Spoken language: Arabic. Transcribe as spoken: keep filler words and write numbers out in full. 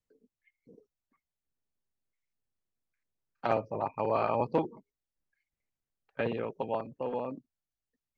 اه بصراحة هو هو طب. ايوه طبعا طبعا.